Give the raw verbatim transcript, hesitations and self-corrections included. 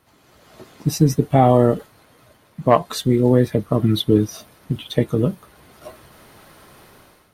This is the power box we always had problems with. Would you take a look?